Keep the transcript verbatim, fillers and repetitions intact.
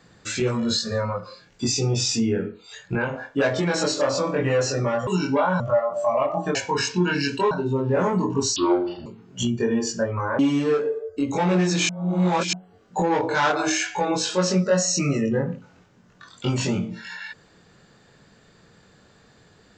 filme do cinema que se inicia, né? E aqui nessa situação eu peguei essa imagem dos guardas para falar, porque as posturas de todos olhando para o centro de interesse da imagem e, e como eles estão colocados como se fossem pecinhas, né? Enfim.